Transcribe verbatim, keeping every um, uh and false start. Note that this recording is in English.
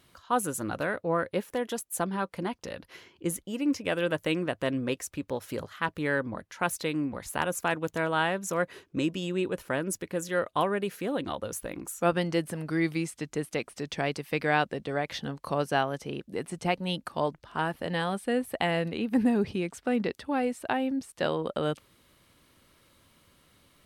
causes another, or if they're just somehow connected. Is eating together the thing that then makes people feel happier, more trusting, more satisfied with their lives? Or maybe you eat with friends because you're already feeling all those things. Robin did some groovy statistics to try to figure out the direction of causality. It's a technique called path analysis, and even though he explained it twice, I am still a little